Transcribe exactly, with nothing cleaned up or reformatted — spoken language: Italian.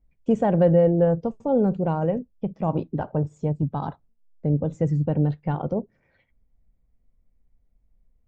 Ti serve del tofu al naturale che trovi da qualsiasi parte, in qualsiasi supermercato.